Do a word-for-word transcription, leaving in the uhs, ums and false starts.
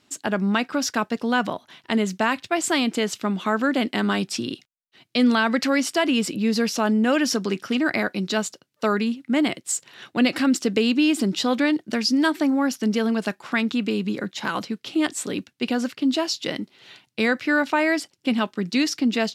at a microscopic level and is backed by scientists from Harvard and M I T. In laboratory studies, users saw noticeably cleaner air in just thirty minutes. When it comes to babies and children, there's nothing worse than dealing with a cranky baby or child who can't sleep because of congestion. Air purifiers can help reduce congestion